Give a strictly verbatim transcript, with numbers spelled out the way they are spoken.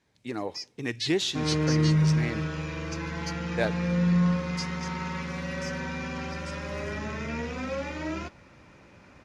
you know, in addition to praising his name, that